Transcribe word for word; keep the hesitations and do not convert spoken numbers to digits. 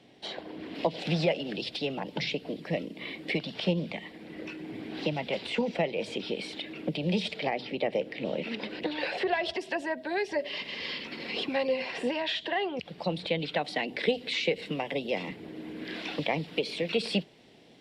Ob wir ihm nicht jemanden schicken können für die Kinder. Jemand, der zuverlässig ist und ihm nicht gleich wieder wegläuft. Vielleicht ist er sehr böse. Ich meine, sehr streng. Du kommst ja nicht auf sein Kriegsschiff, Maria. Und ein bisschen Disziplin.